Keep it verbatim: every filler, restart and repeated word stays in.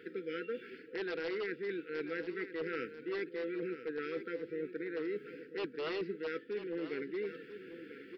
ਇਸ ਤੋਂ ਬਾਅਦ ਇਹ ਲੜਾਈ ਅਸੀਂ ਮੰਚ ਵੀ ਕਿਹਾ ਵੀ ਇਹ ਕੇਵਲ ਹੁਣ ਪੰਜਾਬ ਤੱਕ ਸੀਮਤ ਨਹੀਂ ਰਹੀ, ਇਹ ਦੇਸ਼ ਵਿਆਪੀ ਮੁਹਿੰਮ ਬਣ ਗਈ।